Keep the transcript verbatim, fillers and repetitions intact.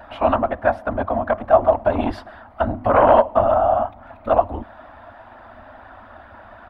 Són en aquest cas també com a capital del país en pro de la cultura.